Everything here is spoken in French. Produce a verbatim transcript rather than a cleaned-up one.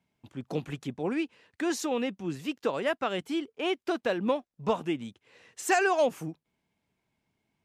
plus compliqué pour lui que son épouse Victoria, paraît-il, est totalement bordélique. Ça le rend fou.